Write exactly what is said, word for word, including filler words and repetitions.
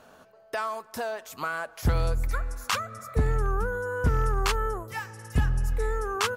Don't touch my truck.